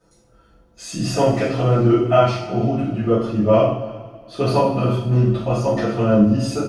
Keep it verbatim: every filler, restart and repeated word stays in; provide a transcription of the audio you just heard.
six cent quatre-vingt-deux H route du Bas Privas, soixante-neuf mille trois cent quatre-vingt-dix